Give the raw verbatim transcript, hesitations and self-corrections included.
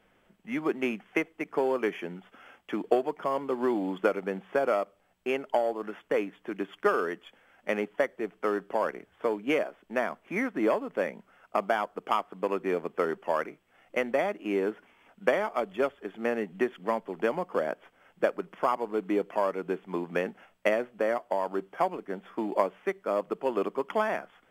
You would need fifty coalitions to overcome the rules that have been set up in all of the states to discourage an effective third party. So, yes. Now, here's the other thing about the possibility of a third party, and that is there are just as many disgruntled Democrats that would probably be a part of this movement as there are Republicans who are sick of the political class.